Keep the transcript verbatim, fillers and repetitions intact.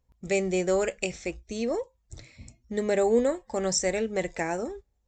vendedor efectivo. Número uno, conocer el mercado.